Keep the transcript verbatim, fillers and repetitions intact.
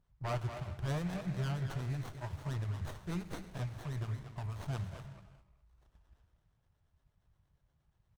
while the Container guarantees of freedom of speech and freedom of assembly.